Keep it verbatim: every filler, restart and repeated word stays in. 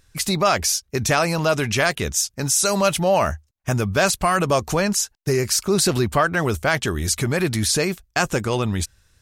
sixty bucks, Italian leather jackets, and so much more. And the best part about Quince, they exclusively partner with factories committed to safe, ethical, and responsible